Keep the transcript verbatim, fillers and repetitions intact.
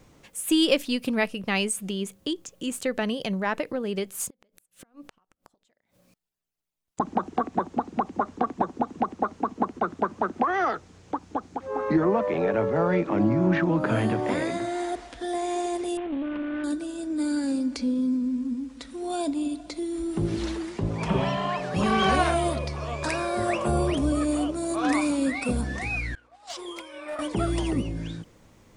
See if you can recognize these eight Easter Bunny and rabbit-related snippets from pop culture. You're looking at a very unusual kind of egg. Plenty money, nineteen twenty-two. What other women make a